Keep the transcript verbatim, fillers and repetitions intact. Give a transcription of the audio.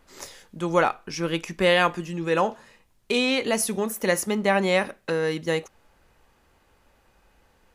Donc voilà, je récupérais un peu du nouvel an. Et la seconde, c'était la semaine dernière. Euh, et bien écoute.